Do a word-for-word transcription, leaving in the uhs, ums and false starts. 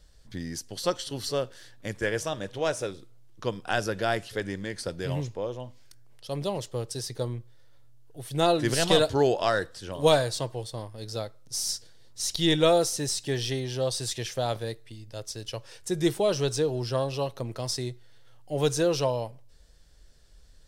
Puis c'est pour ça que je trouve ça intéressant. Mais toi, ça, comme as a guy qui fait des mix, ça te dérange mm-hmm. pas, genre? Ça me dérange pas, tu sais, c'est comme... Au final... T'es vraiment la... pro-art, genre. Ouais, cent pour cent, exact. C- ce qui est là, c'est ce que j'ai, genre, c'est ce que je fais avec, puis that's it, genre. Tu sais, des fois, je veux dire aux gens, genre, comme quand c'est... On va dire, genre...